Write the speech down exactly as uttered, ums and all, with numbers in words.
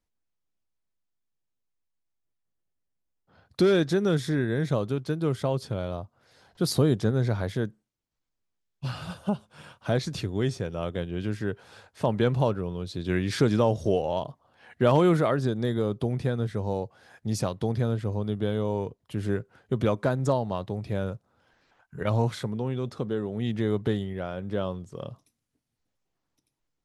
对，真的是人少就真就烧起来了，就所以真的是还是还是挺危险的啊，感觉就是放鞭炮这种东西，就是一涉及到火，然后又是而且那个冬天的时候，你想冬天的时候那边又就是又比较干燥嘛，冬天，然后什么东西都特别容易这个被引燃这样子。